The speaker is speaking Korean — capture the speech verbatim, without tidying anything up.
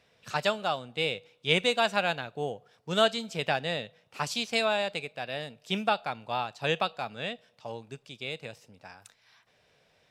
가정 가운데 예배가 살아나고 무너진 제단을 다시 세워야 되겠다는 긴박감과 절박감을 더욱 느끼게 되었습니다.